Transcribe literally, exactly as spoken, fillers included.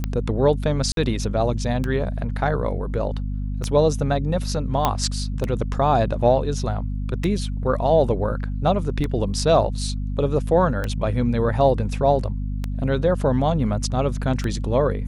that the world-famous cities of Alexandria and Cairo were built, as well as the magnificent mosques that are the pride of all Islam. But these were all the work, not of the people themselves, but of the foreigners by whom they were held in thraldom, and are therefore monuments not of the country's glory,